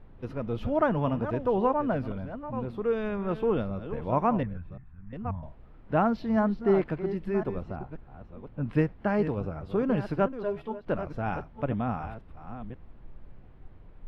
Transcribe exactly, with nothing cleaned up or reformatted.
ですから将来の方なんか絶対収まらないですよね。でそれはそうじゃなくて分かんないんですよ。安心安定確実とかさ、絶対とかさ、そういうのにすがっちゃう人ってのはさ、やっぱりまあ